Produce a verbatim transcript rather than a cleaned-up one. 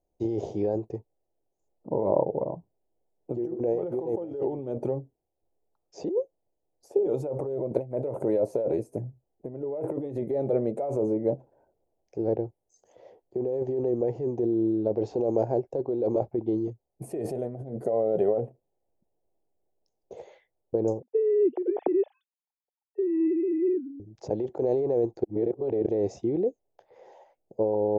Sí, es gigante. Wow, wow. Yo vi Yo una, igual vi una escojo el de imagen. un metro. ¿Sí? Sí, o sea, porque con tres metros que voy a hacer, ¿viste? En primer lugar, creo que ni siquiera entra en mi casa, así que. Claro. Yo una vez vi una imagen de la persona más alta con la más pequeña. Sí, sí, la imagen que acabo de ver igual. Bueno, salir con alguien aventurero es predecible o